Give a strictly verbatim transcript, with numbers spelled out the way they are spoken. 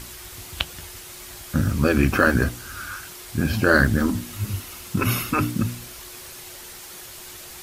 Lady tried to distract him.